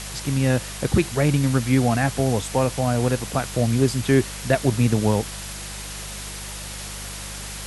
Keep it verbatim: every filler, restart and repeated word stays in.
just give me a, a quick rating and review on Apple or Spotify or whatever platform you listen to. That would mean the world.